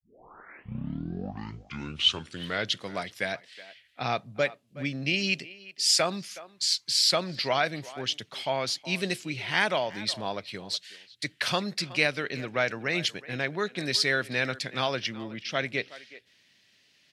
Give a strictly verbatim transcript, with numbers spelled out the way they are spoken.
doing something magical like that. Uh, but we need some some driving force to cause, even if we had all these molecules, to come together in the right arrangement. And I work in this area of nanotechnology where we try to get